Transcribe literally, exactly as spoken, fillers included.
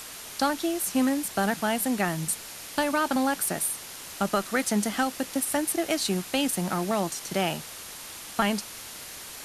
Donkeys, Humans, Butterflies, and Guns by Robin Alexis, a book written to help with the sensitive issue facing our world today. Find